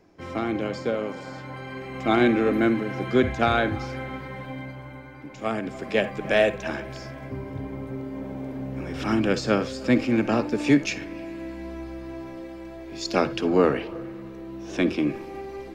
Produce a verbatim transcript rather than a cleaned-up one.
Find ourselves trying to remember the good times and trying to forget the bad times. And we find ourselves thinking about the future. We start to worry, thinking,